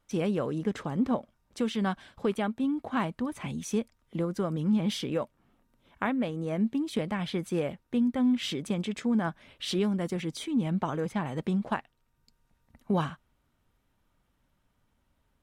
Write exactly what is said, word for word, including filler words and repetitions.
也有一个传统，就是呢会将冰块多采一些，留作明年使用。而每年冰雪大世界冰灯始建之初呢，使用的就是去年保留下来的冰块。哇！